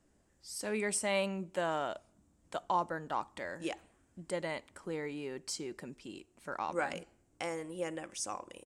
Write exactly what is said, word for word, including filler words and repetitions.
So you're saying the the Auburn doctor yeah. didn't clear you to compete for Auburn? Right, and he had never saw me.